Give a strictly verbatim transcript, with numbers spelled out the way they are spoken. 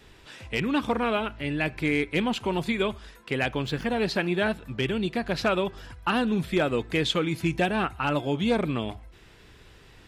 En una jornada en la que hemos conocido que la consejera de Sanidad, Verónica Casado, ha anunciado que solicitará al Gobierno